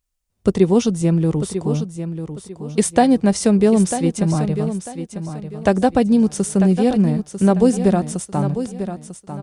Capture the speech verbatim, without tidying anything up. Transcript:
потревожит землю русскую, землю русскую и станет на всем белом свете марево. Тогда поднимутся сыны верные, на бой сбираться станут.